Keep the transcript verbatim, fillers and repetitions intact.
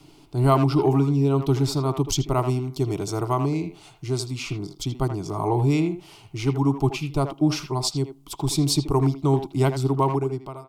Takže já můžu ovlivnit jenom to, že se na to připravím těmi rezervami, že zvýším případně zálohy, že budu počítat už vlastně, zkusím si promítnout, jak zhruba bude vypadat